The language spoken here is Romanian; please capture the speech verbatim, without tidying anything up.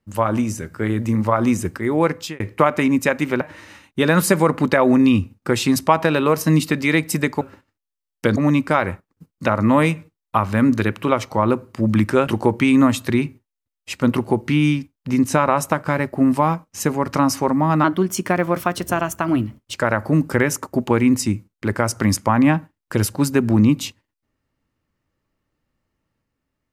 valiză, că e din valiză, că e orice, toate inițiativele, ele nu se vor putea uni, că și în spatele lor sunt niște direcții de comunicare. Dar noi avem dreptul la școală publică pentru copiii noștri și pentru copiii din țara asta care cumva se vor transforma în adulții care vor face țara asta mâine. Și care acum cresc cu părinții plecați prin Spania, crescuți de bunici,